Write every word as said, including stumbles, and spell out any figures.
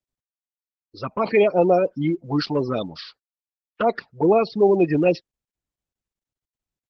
За пахаря она и вышла замуж. Так была основана династия